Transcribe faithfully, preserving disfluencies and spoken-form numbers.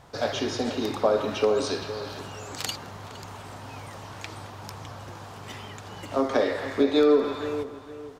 I actually think he quite enjoys it. Okay, we do